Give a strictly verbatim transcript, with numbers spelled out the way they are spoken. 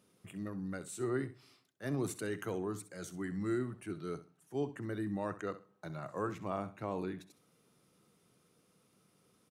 Member Matsui and with stakeholders as we move to the full committee markup, and I urge my colleagues